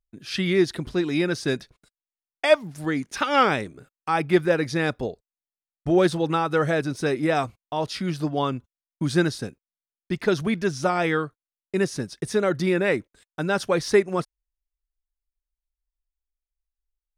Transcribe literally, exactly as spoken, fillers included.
she is completely innocent. Every time I give that example, boys will nod their heads and say, yeah, I'll choose the one who's innocent. Because we desire innocence. It's in our D N A. And that's why Satan wants